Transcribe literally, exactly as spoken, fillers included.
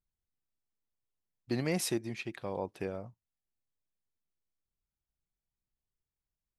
Benim en sevdiğim şey kahvaltı ya.